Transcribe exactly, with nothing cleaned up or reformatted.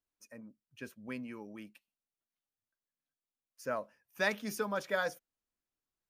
and just win you a week. So thank you so much, guys.